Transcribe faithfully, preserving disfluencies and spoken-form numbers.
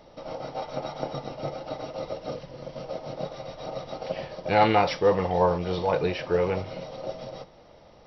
And I'm not scrubbing hard, I'm just lightly scrubbing.